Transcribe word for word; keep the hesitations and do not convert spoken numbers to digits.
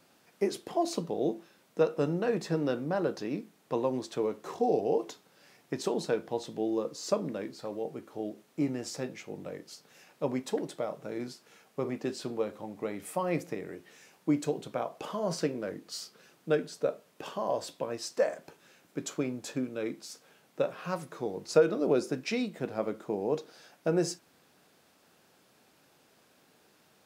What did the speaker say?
It's possible that the note in the melody belongs to a chord. It's also possible that some notes are what we call inessential notes. And we talked about those when we did some work on grade five theory. We talked about passing notes, notes that pass by step between two notes that have chords. So in other words, the G could have a chord, and this